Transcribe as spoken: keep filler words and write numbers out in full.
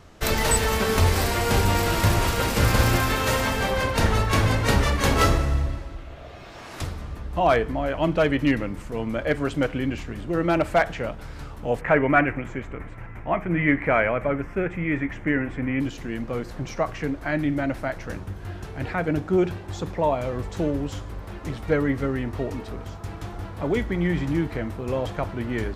Hi, my, I'm David Newman from Everest Metal Industries. We're a manufacturer of cable management systems. I'm from the U K. I have over thirty years experience in the industry in both construction and in manufacturing. And having a good supplier of tools is very, very important to us. Uh, we've been using U-Chem for the last couple of years